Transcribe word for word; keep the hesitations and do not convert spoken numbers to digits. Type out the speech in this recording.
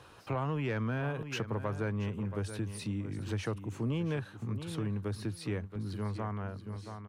Planujemy przeprowadzenie inwestycji ze środków unijnych. To są inwestycje związane